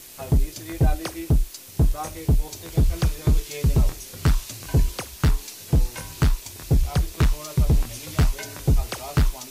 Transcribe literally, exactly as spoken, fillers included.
हल्दी इसलिए डाली थी ताकि कोफ्ते का कलर जो है वो चेंज ना हो। तो अभी तो थोड़ा सा भूनेंगे, यहाँ पे हल्का सा पानी